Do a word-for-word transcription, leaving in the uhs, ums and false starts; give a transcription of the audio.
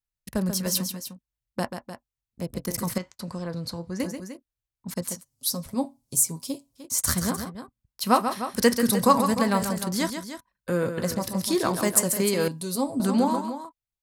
J'ai pas de motivation. Bah, bah, bah, bah peut-être qu'en fait, ton corps il a besoin de se reposer. En fait, tout simplement. Et c'est ok. C'est très bien. Tu vois, peut-être que ton corps, en fait, là, il est en train de te dire euh, laisse-moi tranquille. En fait, ça fait deux ans, deux mois.